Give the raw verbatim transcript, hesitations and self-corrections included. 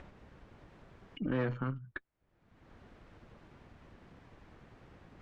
ايه فاهم.